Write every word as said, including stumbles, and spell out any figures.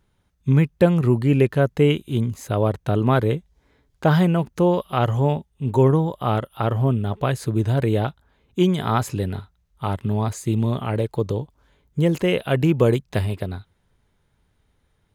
ᱢᱤᱫᱴᱟᱝ ᱨᱩᱜᱤ ᱞᱮᱠᱟᱛᱮ, ᱤᱧ ᱥᱟᱣᱟᱨ ᱛᱟᱞᱢᱟ ᱨᱮ ᱛᱟᱦᱮᱱ ᱚᱠᱛᱚ ᱟᱨᱦᱚᱸ ᱜᱚᱲᱚ ᱟᱨ ᱟᱨᱦᱚᱸ ᱱᱟᱯᱟᱭ ᱥᱩᱵᱤᱫᱷᱟ ᱨᱮᱭᱟᱜ ᱤᱧ ᱟᱸᱥ ᱞᱮᱱᱟ, ᱟᱨ ᱱᱚᱶᱟ ᱥᱤᱢᱟᱹ ᱟᱲᱮ ᱠᱚᱫᱚ ᱧᱮᱞᱛᱮ ᱟᱹᱰᱤ ᱵᱟᱹᱲᱤᱡ ᱛᱟᱦᱮᱸ ᱠᱟᱱᱟ ᱾